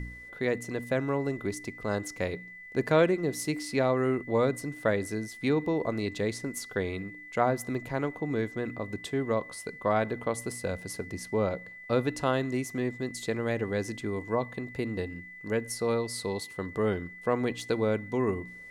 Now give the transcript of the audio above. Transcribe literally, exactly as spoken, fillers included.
creates an ephemeral linguistic landscape. The coding of six Yawuru words and phrases viewable on the adjacent screen drives the mechanical movement of the two rocks that grind across the surface of this work. Over time, these movements generate a residue of rock and pindon, red soil sourced from Broome, from which the word buru,